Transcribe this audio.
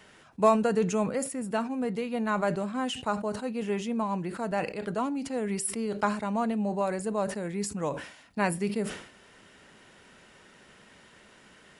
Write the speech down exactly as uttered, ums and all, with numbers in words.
بامداد جمعه سیزدهم دی نود و هشت پهپادهای رژیم آمریکا در اقدامی تروریستی قهرمان مبارزه با تروریسم رو نزدیک